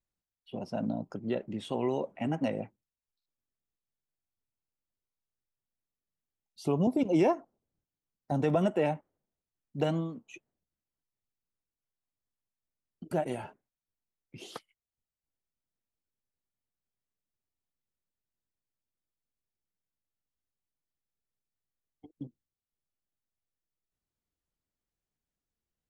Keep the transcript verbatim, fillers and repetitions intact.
Suasana kerja di Solo enak nggak ya? Slow moving, iya, santai banget ya. Dan enggak ya. Ih,